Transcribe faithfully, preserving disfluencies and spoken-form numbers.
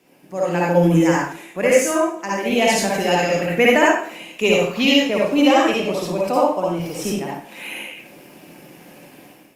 por la comunidad. Por eso, Almería es una ciudad que os respeta, que os, que os cuida y que, por supuesto, os necesita.